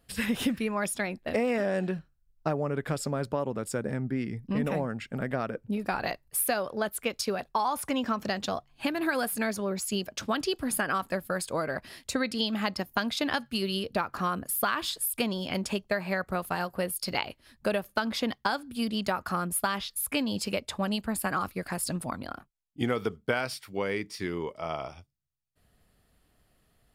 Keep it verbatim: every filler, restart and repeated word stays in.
So it could be more strengthened. And I wanted a customized bottle that said M B in okay. orange, and I got it. You got it. So let's get to it. All Skinny Confidential. Him and her listeners will receive twenty percent off their first order. To redeem, head to functionofbeauty.com slash skinny and take their hair profile quiz today. Go to functionofbeauty.com slash skinny to get twenty percent off your custom formula. You know, the best way to uh,